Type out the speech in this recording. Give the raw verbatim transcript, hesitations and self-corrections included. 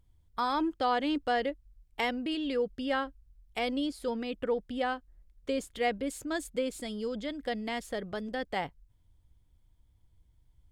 आमतौरें पर, एंबील्योपिया, एनिसोमेट्रोपिया ते स्ट्रैबिस्मस दे संयोजन कन्नै सरबंधत ऐ।